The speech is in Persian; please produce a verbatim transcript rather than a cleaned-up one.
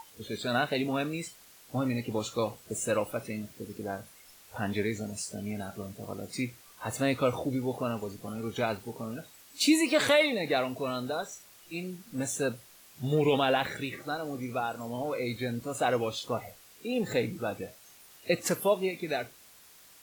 نه خیلی مهم نیست، مهم اینه که باشگاه به صرافت این افتاده که در پنجره زمستانی نقل و انتقالاتی حتما یه کار خوبی بکنه، بازیکنان رو جذب بکنه. چیزی که خیلی نگران کننده است این مثل مور و ملخ ریختن مدیر برنامه‌ها و ایجنت‌ها سر باشگاهه. این خیلی بده. اتفاقیه که در